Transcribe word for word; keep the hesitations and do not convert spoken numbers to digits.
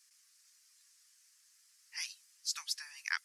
Hey, stop staring at